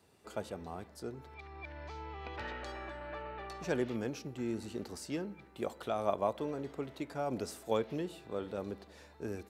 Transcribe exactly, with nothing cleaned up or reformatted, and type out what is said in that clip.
erfolgreich am Markt sind. Ich erlebe Menschen, die sich interessieren, die auch klare Erwartungen an die Politik haben. Das freut mich, weil damit äh,